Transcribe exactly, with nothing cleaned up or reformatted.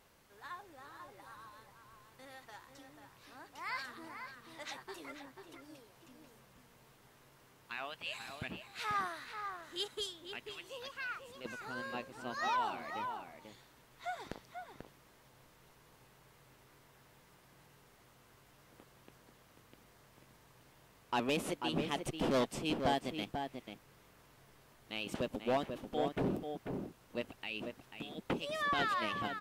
Open. I do it. Liverpool and Microsoft Award. I recently I had to kill two birds in it. Nice, with one, with one, with a four pigs budgeting hunt.